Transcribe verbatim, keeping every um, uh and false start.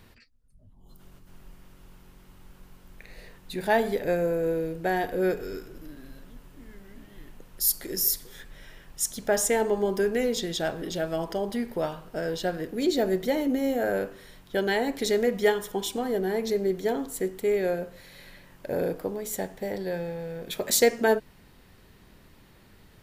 Du rail, euh, ben, euh, ce que- ce- ce qui passait à un moment donné, j'ai- j'avais j'avais entendu quoi. Euh, j'avais, oui, j'avais bien aimé. euh, Il y en a un que j'aimais bien. Franchement, il y en a un que j'aimais bien. C'était euh, euh, comment il s'appelle euh, je crois- Chef